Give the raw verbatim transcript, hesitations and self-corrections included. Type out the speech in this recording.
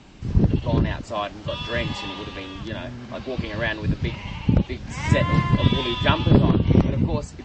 gone outside and got drenched, and it would have been, you know, like walking around with a big, big set of, of woolly jumpers on. But of course,